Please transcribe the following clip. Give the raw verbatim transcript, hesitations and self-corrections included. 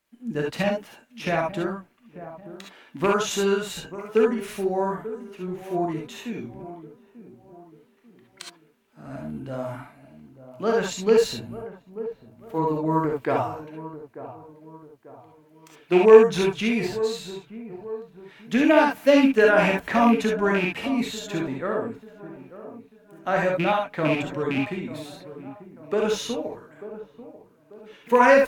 the tenth chapter, verses thirty-four through forty-two. And uh, let us listen for the Word of God. The words of Jesus. Do not think that I have come to bring peace to the earth. I have not come to bring peace, but a sword. For I have